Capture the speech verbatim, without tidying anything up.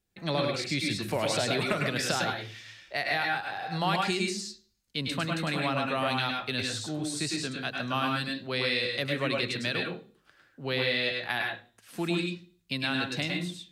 A lot of excuses before I say to you what I'm going to say. Uh, my kids in twenty twenty-one are growing up in a school system at the moment where everybody gets a medal, where at footy in under tens,